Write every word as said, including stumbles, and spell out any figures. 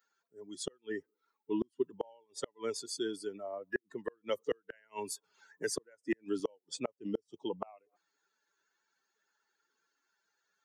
and we certainly were loose with the ball in several instances and uh, didn't convert enough third downs, and so that's the end result. There's nothing mystical about it.